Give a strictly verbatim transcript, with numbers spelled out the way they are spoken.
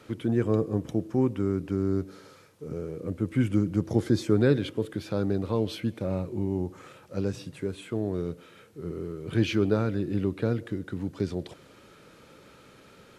Je veux tenir un, un propos de, de euh, un peu plus de, de professionnel, et je pense que ça amènera ensuite à, au, à la situation euh, euh, régionale et, et locale que, que vous présenterez.